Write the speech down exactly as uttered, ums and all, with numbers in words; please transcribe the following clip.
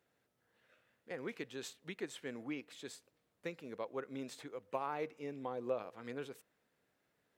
Man, we could just, we could spend weeks just thinking about what it means to abide in my love. I mean, there's a